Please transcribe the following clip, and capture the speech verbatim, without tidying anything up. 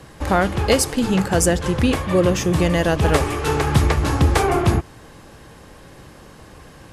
Park S P հինգ հազար տիպի գոլոշու գեներատորով։